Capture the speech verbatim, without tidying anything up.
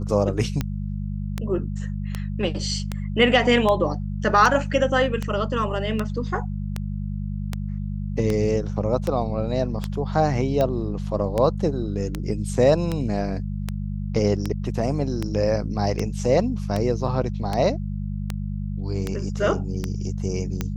دور لي. جود. ماشي، نرجع تاني للموضوع. طب عرف كده، طيب الفراغات العمرانية المفتوحة. إيه الفراغات العمرانية المفتوحة؟ هي الفراغات اللي الإنسان آه، اللي بتتعامل آه، مع الإنسان، فهي ظهرت معاه. وإيه بالظبط. تاني إيه تاني